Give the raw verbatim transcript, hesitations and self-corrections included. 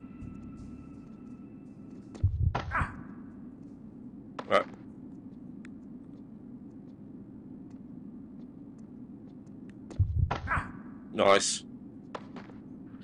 What? Nice.